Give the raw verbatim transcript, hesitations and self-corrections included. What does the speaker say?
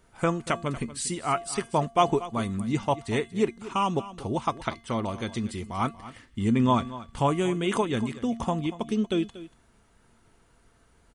向習近平施壓，釋放包括維吾爾學者伊力哈木土克提在內嘅政治犯。而另外，台裔美國人亦都抗議北京對